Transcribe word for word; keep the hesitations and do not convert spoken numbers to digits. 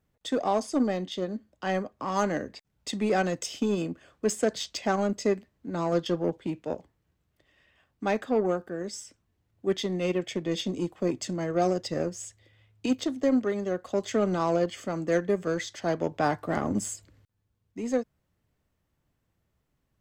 to also mention I am honored to be on a team with such talented, knowledgeable people. My co-workers, which in Native tradition equate to my relatives, each of them bring their cultural knowledge from their diverse tribal backgrounds. These are